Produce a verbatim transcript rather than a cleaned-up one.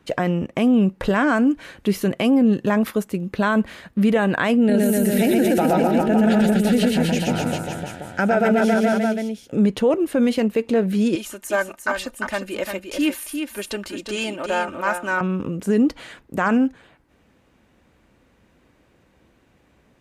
einen engen Plan, durch so einen engen, langfristigen Plan wieder ein eigenes Gefängnis bauen, dann macht das natürlich keinen Spaß. Aber, aber, wenn, aber, ich, aber wenn ich Methoden für mich entwickle, wie ich sozusagen, ich sozusagen abschätzen kann, wie effektiv, wie effektiv bestimmte, bestimmte Ideen, Ideen oder, oder Maßnahmen sind, dann